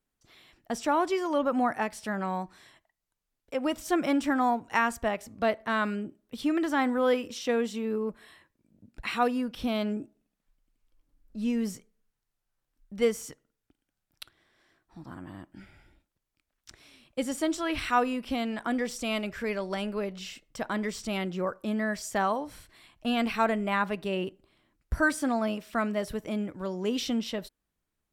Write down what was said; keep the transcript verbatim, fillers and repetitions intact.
Astrology is a little bit more external with some internal aspects, but um, human design really shows you how you can use this. Hold on a minute. It's essentially how you can understand and create a language to understand your inner self and how to navigate personally from this within relationships.